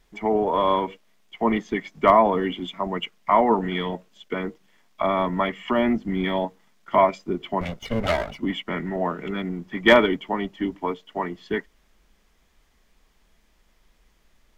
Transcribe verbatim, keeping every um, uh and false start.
A total of twenty-six dollars is how much our meal spent. Uh, my friend's meal cost the twenty-two dollars. We spent more. And then together, twenty-two plus twenty-six.